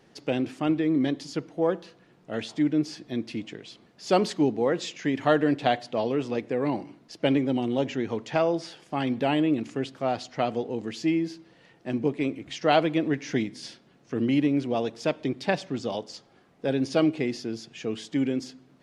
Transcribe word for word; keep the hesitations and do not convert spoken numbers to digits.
spend funding meant to support our students and teachers. Some school boards treat hard-earned tax dollars like their own, spending them on luxury hotels, fine dining and first-class travel overseas, and booking extravagant retreats for meetings while accepting test results that in some cases show students